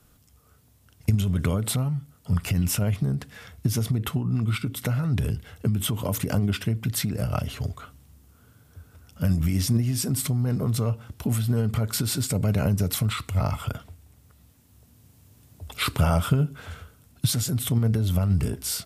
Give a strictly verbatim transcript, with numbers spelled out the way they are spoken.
Ebenso bedeutsam und kennzeichnend ist das methodengestützte Handeln in Bezug auf die angestrebte Zielerreichung. Ein wesentliches Instrument unserer professionellen Praxis ist dabei der Einsatz von Sprache. Sprache ist das Instrument des Wandels.